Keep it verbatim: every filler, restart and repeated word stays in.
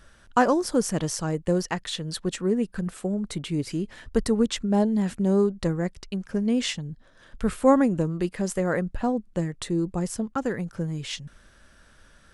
I also set aside those actions which really conform to duty, but to which men have no direct inclination, performing them because they are impelled thereto by some other inclination.